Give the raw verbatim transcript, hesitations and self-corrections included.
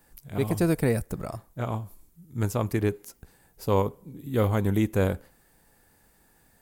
Ja. Vilket jag tycker är jättebra. Ja, men samtidigt så jag har ju lite